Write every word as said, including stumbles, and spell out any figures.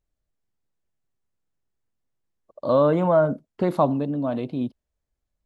Ờ nhưng mà thuê phòng bên ngoài đấy thì